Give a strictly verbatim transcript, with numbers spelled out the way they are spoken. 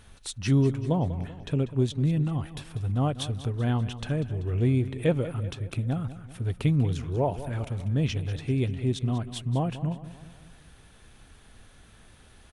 It dured long, till it was near night, for the knights of the Round Table relieved ever unto King Arthur, for the king was wroth out of measure that he and his knights might not